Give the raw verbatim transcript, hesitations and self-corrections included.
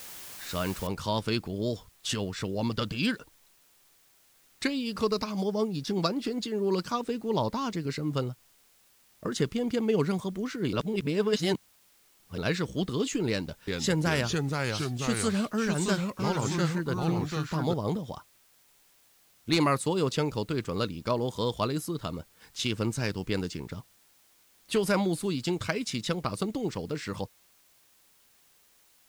山川咖啡谷就是我们的敌人。这一刻的大魔王已经完全进入了咖啡谷老大这个身份了，而且偏偏没有任何不适应了。别危险，本来是胡德训练的，现在呀，现在呀，却自然而然的老老实实的听从大魔王的话。立马所有枪口对准了李高楼和华雷斯他们，气氛再度变得紧张。就在穆苏已经抬起枪打算动手的时候，